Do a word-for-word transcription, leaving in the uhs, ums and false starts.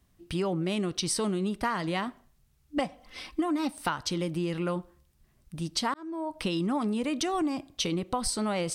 Più o meno ci sono in Italia? Beh, non è facile dirlo. Diciamo che in ogni regione ce ne possono essere